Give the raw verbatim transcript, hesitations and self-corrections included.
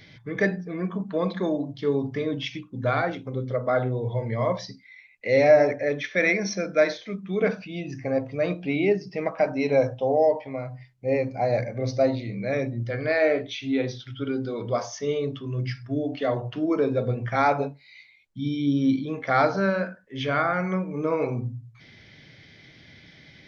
O único, o único ponto que eu, que eu tenho dificuldade quando eu trabalho home office é a, é a diferença da estrutura física, né? Porque na empresa tem uma cadeira top, uma, né, a a velocidade, né, da internet, a estrutura do, do assento, o notebook, a altura da bancada. E em casa já não, não